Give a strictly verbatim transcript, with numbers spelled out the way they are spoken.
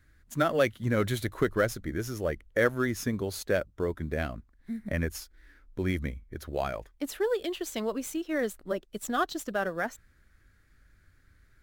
it's not like, you know, just a quick recipe. This is like every single step broken down. Mm-hmm. And it's, believe me, it's wild. It's really interesting. What we see here is like, it's not just about a recipe.